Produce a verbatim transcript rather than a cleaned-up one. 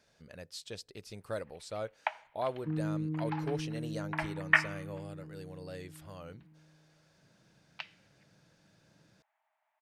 and it's just it's incredible. So I would um, I would caution any young kid on saying, "Oh, I don't really want to leave home."